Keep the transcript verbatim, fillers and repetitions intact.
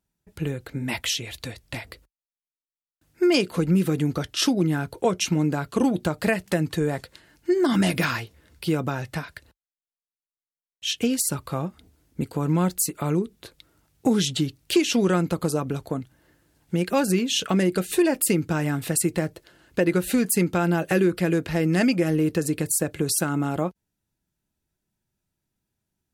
Szereplők megsértődtek. Még hogy mi vagyunk a csúnyák, ocsmondák, rútak, rettentőek, na megállj, kiabálták. S éjszaka, mikor Marci aludt, usgyik kisúrrantak az ablakon. Még az is, amelyik a füle cimpáján feszített, pedig a fülcimpánál előkelőbb hely nemigen létezik egy szeplő számára,